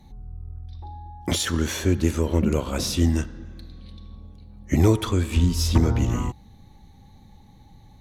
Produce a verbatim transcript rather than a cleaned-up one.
Sous le feu dévorant de leurs racines, une autre vie s'immobilise.